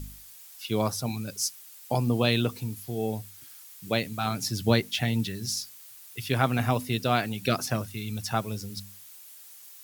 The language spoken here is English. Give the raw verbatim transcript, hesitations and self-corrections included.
if you are someone that's on the way looking for weight imbalances, weight changes, if you're having a healthier diet and your gut's healthier, your metabolism's